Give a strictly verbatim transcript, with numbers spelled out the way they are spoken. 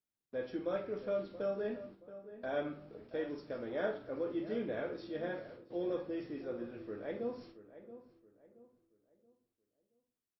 Now two microphones built in, um, cables coming out, and what you do now is you have all of these, these are the different angles.